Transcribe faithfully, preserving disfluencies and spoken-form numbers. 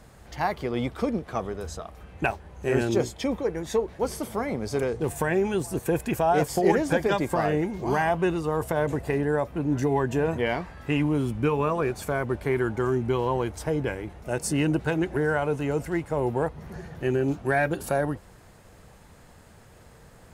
spectacular. You couldn't cover this up. No. It was just too good. So what's the frame? Is it a... The frame is the fifty-five Ford pickup frame. Wow. Rabbit is our fabricator up in Georgia. Yeah. He was Bill Elliott's fabricator during Bill Elliott's heyday. That's the independent rear out of the oh three Cobra. And then Rabbit fabric